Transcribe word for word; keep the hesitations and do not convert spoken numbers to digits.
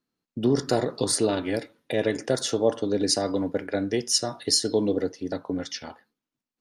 Durtar-Oslager era il terzo porto dell'esagono per grandezza e secondo per attività commerciale.